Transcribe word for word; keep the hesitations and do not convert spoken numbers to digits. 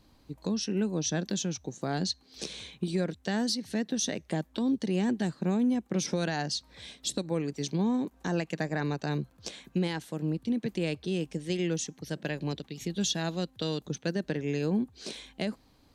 Ο δικός σου λόγος Άρτας ο Σκουφάς γιορτάζει φέτος εκατόν τριάντα χρόνια προσφοράς στον πολιτισμό αλλά και τα γράμματα. Με αφορμή την επετειακή εκδήλωση που θα πραγματοποιηθεί το Σάββατο είκοσι πέντε Απριλίου,